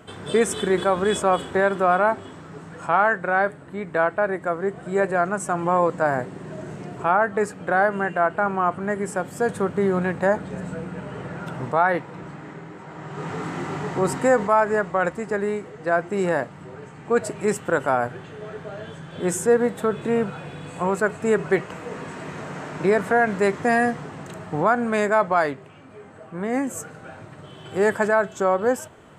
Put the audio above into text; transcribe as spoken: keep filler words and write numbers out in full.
Disc recovery software द्वारा hard drive की data recovery किया जाना संभव होता है। हार्ड डिस्क ड्राइव में डाटा मापने की सबसे छोटी यूनिट है बाइट। उसके बाद यह बढ़ती चली जाती है कुछ इस प्रकार। इससे भी छोटी हो सकती है बिट। डियर फ्रेंड, देखते हैं वन मेगाबाइट मीन्स एक हज़ार चौबीस